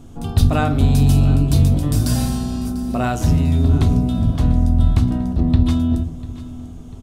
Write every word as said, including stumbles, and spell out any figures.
Pra mim, Brasil.